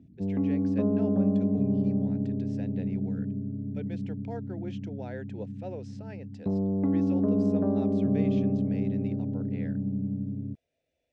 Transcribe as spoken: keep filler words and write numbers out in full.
Mister Jenks had no one to whom he wanted to send any word, but Mister Parker wished to wire to a fellow scientist the result of some observations made in the upper air.